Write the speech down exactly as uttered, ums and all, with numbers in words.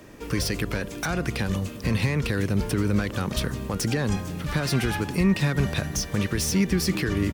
Please take your pet out of the kennel and hand carry them through the magnometer. Once again, for passengers with in-cabin pets, when you proceed through security,